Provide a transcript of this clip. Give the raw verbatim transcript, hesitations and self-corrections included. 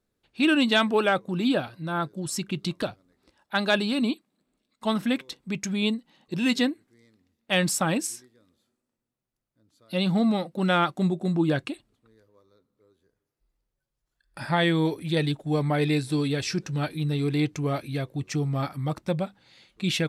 hilo ni jambo la kulia na kusikitika. Angalieni conflict between religion and science, yani humo kuna kumbukumbu kumbu yake. Hayo yalikuwa maelezo ya shutuma inayoletwa ya kuchoma maktaba. Kisha